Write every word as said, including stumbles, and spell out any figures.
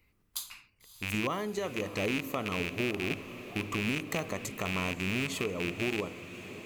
Viwanja vya Taifa na Uhuru hutumika katika maadhimisho ya uhuru wa